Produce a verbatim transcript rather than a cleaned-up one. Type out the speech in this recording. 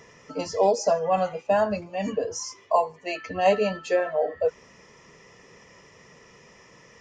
is also one of the founding members of the Canadian Journal of